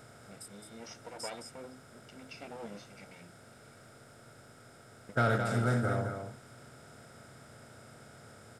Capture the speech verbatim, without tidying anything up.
Mas nesse trabalho foi o que me tirou isso de mim. Cara, que legal.